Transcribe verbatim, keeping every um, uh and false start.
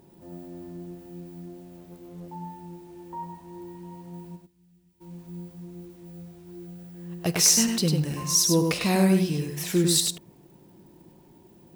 Accepting this will carry you through st-